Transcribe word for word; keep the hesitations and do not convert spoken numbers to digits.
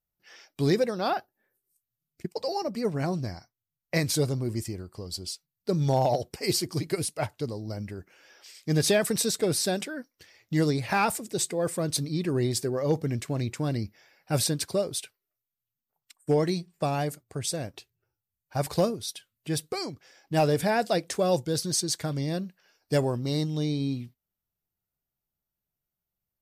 Believe it or not, people don't want to be around that. And so the movie theater closes. The mall basically goes back to the lender. In the San Francisco center, nearly half of the storefronts and eateries that were open in twenty twenty have since closed. forty-five percent have closed. Just boom. Now they've had like twelve businesses come in that were mainly